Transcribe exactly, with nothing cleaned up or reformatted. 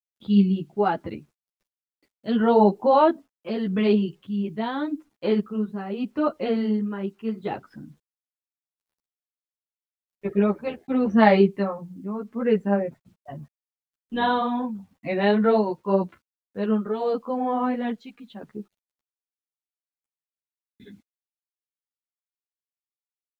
Quilicuatre. El Robocop, el Breakidance, el Cruzadito, el Michael Jackson. Yo creo que el Cruzadito. Yo voy por esa vez. No, era el Robocop. Pero un robot, ¿cómo va a bailar chiquichaque?